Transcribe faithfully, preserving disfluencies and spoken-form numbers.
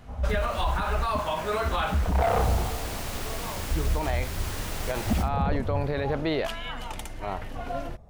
เคลียร์รถออกครับแล้วก็เอาของขึ้นรถก่อนอยู่ตรงไหนกันอ่าอยู่ตรงเทเลชับบี้อ่ะอ่า